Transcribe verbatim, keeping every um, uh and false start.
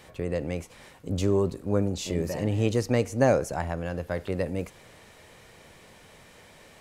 that makes jeweled women's shoes, and he just makes those. I have another factory that makes